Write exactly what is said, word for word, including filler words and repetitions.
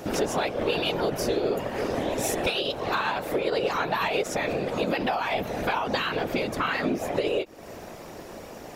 Just like being able to skate uh, freely on the ice, and even though I fell down a few times, the